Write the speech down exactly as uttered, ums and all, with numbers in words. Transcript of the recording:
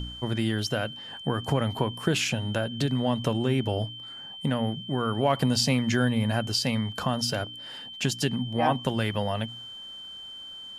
over the years that were quote-unquote Christian that didn't want the label, you know, were walking the same journey and had the same concept, just didn't want yeah. the label on it.